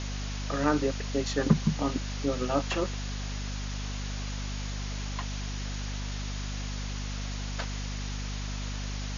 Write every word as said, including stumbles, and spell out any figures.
run the application on your laptop.